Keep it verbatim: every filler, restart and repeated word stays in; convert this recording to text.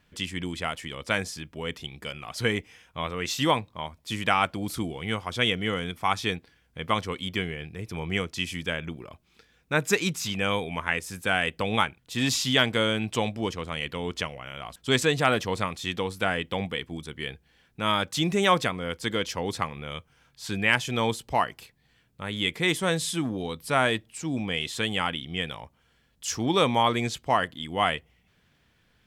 继续录下去哦，暂时不会停更啦，所以啊，所以希望哦继续大家督促我，因为好像也没有人发现，哎，棒球伊甸园哎怎么没有继续在录了？那这一集呢，我们还是在东岸，其实西岸跟中部的球场也都讲完了啦，所以剩下的球场其实都是在东北部这边。那今天要讲的这个球场呢，是 Nationals Park， 那也可以算是我在驻美生涯里面哦，除了 Marlins Park 以外。